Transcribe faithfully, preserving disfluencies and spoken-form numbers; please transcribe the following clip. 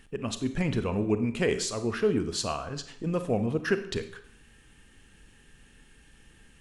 It must be painted on a wooden case. I will show you the size in the form of a triptych.